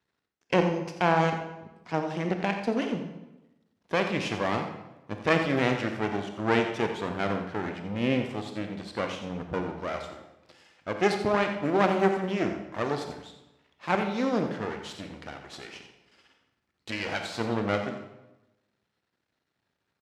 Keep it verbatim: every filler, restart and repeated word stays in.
And uh, I will hand it back to Wayne. Thank you, Siobhan. And thank you, Andrew, for those great tips on how to encourage meaningful student discussion in the POGIL classroom. At this point, we want to hear from you, our listeners. How do you encourage student conversation? Do you have similar methods?